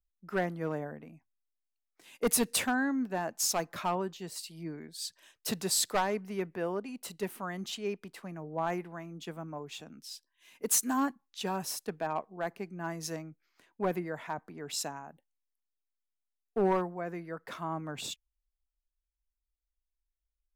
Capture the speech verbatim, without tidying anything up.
granularity. It's a term that psychologists use to describe the ability to differentiate between a wide range of emotions. It's not just about recognizing whether you're happy or sad, or whether you're calm or stressed.